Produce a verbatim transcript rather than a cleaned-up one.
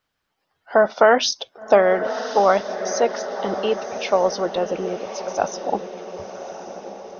Her first, third, fourth, sixth and eighth patrols were designated successful.